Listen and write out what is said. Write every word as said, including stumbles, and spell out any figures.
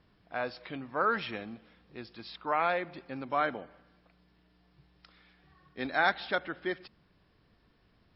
as conversion is described in the Bible. In Acts chapter fifteen,